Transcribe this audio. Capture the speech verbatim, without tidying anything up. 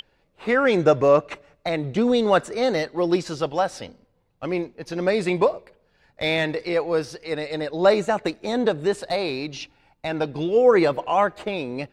Hearing the book and doing what's in it releases a blessing. I mean, it's an amazing book. And it was, and it lays out the end of this age and the glory of our King